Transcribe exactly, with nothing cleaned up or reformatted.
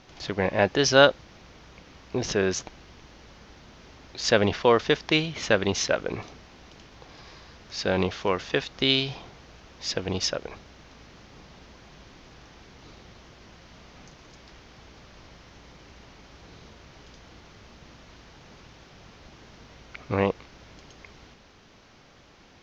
So we're going to add this up. This is seventy-four fifty, seventy-seven. seventy-four fifty, seventy-seven. All right.